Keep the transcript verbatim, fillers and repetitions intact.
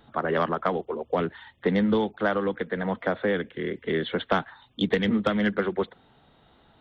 para llevarlo a cabo, con lo cual, teniendo claro lo que tenemos que hacer, que, que eso está, y teniendo también el presupuesto